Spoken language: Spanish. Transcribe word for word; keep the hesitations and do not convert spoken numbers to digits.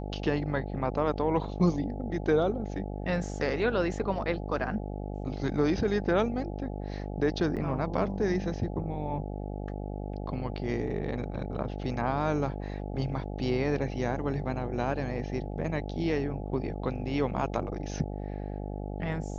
que hay que matar a todos los judíos, literal, así. ¿En serio? ¿Lo dice como el Corán? Lo dice literalmente. De hecho, en una parte dice así como como que en, en, al final las mismas piedras y árboles van a hablar y van a decir, ven aquí, hay un judío escondido, mátalo, dice. ¿En